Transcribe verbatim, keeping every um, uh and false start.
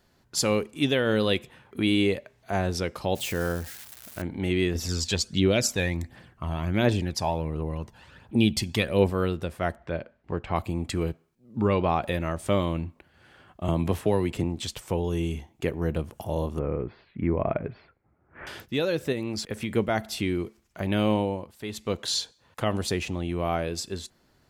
So either like we as a culture, maybe this is just U S thing, uh, I imagine it's all over the world, need to get over the fact that we're talking to a robot in our phone um, before we can just fully get rid of all of those U Is. The other things, if you go back to, I know Facebook's conversational U I is, is